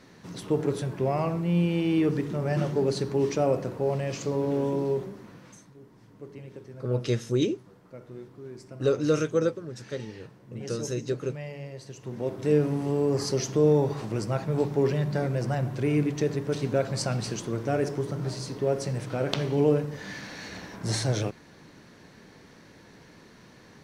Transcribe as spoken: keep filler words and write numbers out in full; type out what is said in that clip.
стопроцентуални и обикновено кога се получава такова нещо, противникът е... Como que fui, lo, lo recuerdo con mucho cariño. Entonces yo creo... Срещу Ботев също влезнахме в положението, не знаем, три или четири пъти бяхме сами срещу вратаря, изпуснахме си ситуация, не вкарахме голове. За съжаление.